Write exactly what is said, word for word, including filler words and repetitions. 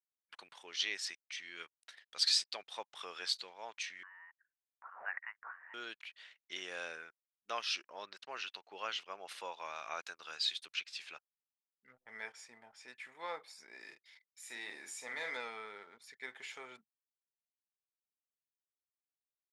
comme projet, c'est que tu, heu parce que c'est ton propre restaurant, tu peux tu et heu, non, je honnêtement, je t'encourage vraiment fort à à atteindre, heu, cet objectif-là. Ouais, merci, merci. Tu vois, c'est c'est c'est même, heu, c'est quelque chose